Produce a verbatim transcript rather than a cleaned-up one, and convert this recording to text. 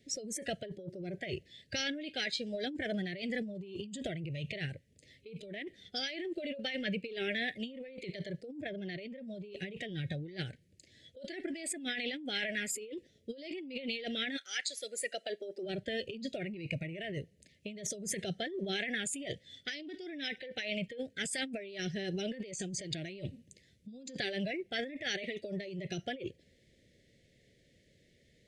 சொகுசு கப்பல் போக்குவரத்தை காணொலி காட்சி மூலம் பிரதமர் நரேந்திர மோடி இன்று தொடங்கி வைக்கிறார். இத்துடன் ஆயிரம் கோடி ரூபாய் மதிப்பிலான நீர்வழி திட்டத்திற்கும் பிரதமர் நரேந்திர மோடி அடிக்கல் நாட்ட உள்ளார். உத்தரப்பிரதேச மாநிலம் வாரணாசியில் உலகின் மிக நீளமான ஆற்று சொகுசு கப்பல் போக்குவரத்து இன்று தொடங்கி வைக்கப்படுகிறது. இந்த சொகுசு கப்பல் வாரணாசியில் ஐம்பத்தோரு நாட்கள் பயணித்து அசாம் வழியாக வங்கதேசம் சென்றடையும். மூன்று தளங்கள் பதினெட்டு அறைகள் கொண்ட இந்த கப்பலில்